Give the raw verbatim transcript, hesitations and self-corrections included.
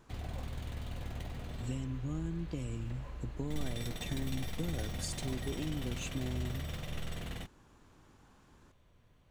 Then one day the boy returned books to the Englishman.